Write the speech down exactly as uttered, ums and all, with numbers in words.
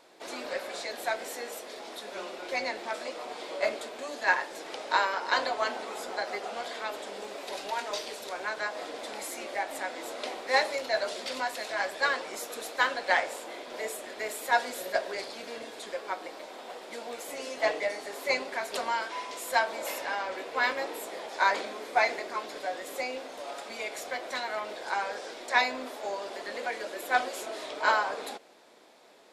Efficient services to the Kenyan public, and to do that uh, under one roof so that they do not have to move from one office to another to receive that service. The other thing that the Huduma Center has done is to standardize this, the service that we are giving to the public. You will see that there is the same customer service uh, requirements. Uh, you will find the counters are the same. We expect turnaround uh, time for the delivery of the service uh, to